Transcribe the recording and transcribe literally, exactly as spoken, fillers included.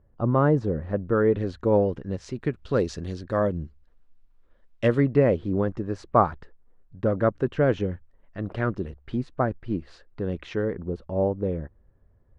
A miser had buried his gold in a secret place in his garden. Every day he went to this spot, dug up the treasure, and counted it piece by piece to make sure it was all there.